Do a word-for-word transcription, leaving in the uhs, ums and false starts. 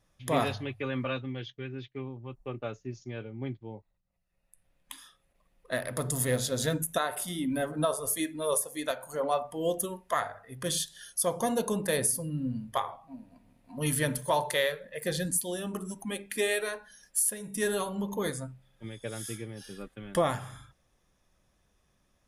Pá, Fizeste-me aqui lembrar de umas coisas que eu vou-te contar, sim senhora, muito bom. é, é para tu veres, a gente está aqui na nossa, vida, na nossa vida a correr de um lado para o outro, pá, e depois só quando acontece um, pá, um, um evento qualquer é que a gente se lembra de como é que era sem ter alguma coisa. Como é que era antigamente, exatamente. Pá,